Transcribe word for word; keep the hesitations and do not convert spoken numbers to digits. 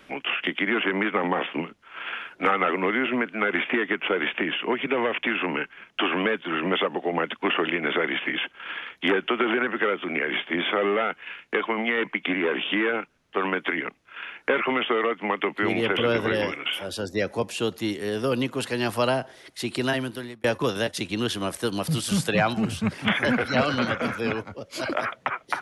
τους και κυρίως εμείς να μάθουμε να αναγνωρίζουμε την αριστεία και τους αριστείς. Όχι να βαφτίζουμε τους μέτρους μέσα από κομματικούς σωλήνες αριστείς. Γιατί τότε δεν επικρατούν οι αριστείς, αλλά έχουμε μια επικυριαρχία των μετρίων. Έρχομαι στο ερώτημα το οποίο Κύριε μου θέσατε προηγουμένως. Θα σας διακόψω ότι εδώ ο Νίκος καμιά φορά ξεκινάει με τον Ολυμπιακό. Δεν θα ξεκινούσε με, αυτές, με αυτούς τους τριάμβους. Για όνομα του Θεού.